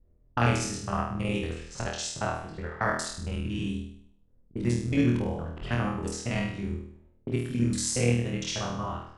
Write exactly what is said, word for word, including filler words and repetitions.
Ice is not made of such stuff as your heart may be. It is mutable and cannot withstand you, if you say that it shall not.